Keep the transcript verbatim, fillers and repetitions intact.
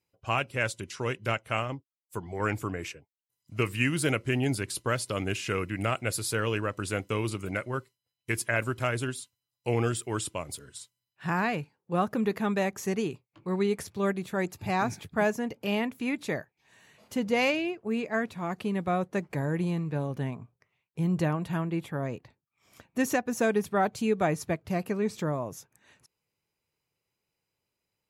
podcast detroit dot com for more information. The views and opinions expressed on this show do not necessarily represent those of the network, its advertisers, owners, or sponsors. Hi, welcome to Comeback City, where we explore Detroit's past, present, and future. Today, we are talking about the Guardian Building in downtown Detroit. This episode is brought to you by Spectacular Strolls.